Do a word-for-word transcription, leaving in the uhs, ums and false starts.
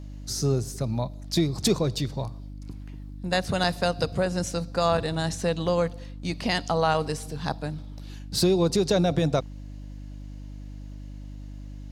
是什么？最最后一句话。And that's when I felt the presence of God, and I said, Lord, you can't allow this to happen. 所以我就在那边的。